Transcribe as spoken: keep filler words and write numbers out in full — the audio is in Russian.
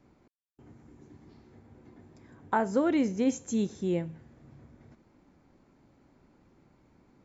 а зори здесь тихие